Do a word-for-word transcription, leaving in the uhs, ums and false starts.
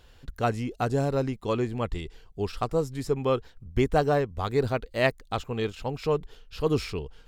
কাজী Azhar Ali college মাঠে ও সাতাশ December বেতাগায় Bagerhat এক আসনের সংসদ সদস্য